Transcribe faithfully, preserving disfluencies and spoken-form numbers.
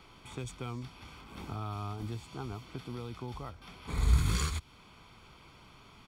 system, uh, and just, I don't know, just a really cool car.